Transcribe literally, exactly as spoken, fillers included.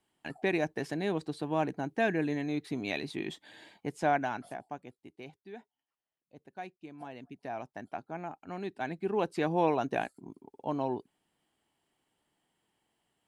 että periaatteessa neuvostossa vaaditaan täydellinen yksimielisyys, että saadaan tämä paketti tehtyä, että kaikkien maiden pitää olla tämän takana. No nyt ainakin Ruotsi ja Hollanti on ollut